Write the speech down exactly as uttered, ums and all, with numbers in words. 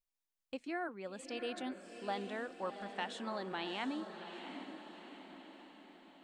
If you're a real estate agent, lender, or professional in Miami,